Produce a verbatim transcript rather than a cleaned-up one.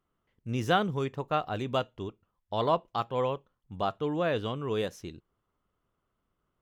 নিজান হৈ থকা আলিবাটটোত অলপ আঁতৰত বাটৰুৱা এজন ৰৈ আছিল